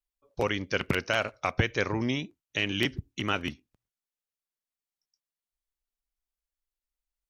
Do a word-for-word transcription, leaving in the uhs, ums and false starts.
por interpretar a Pete Rooney en Liv y Maddie.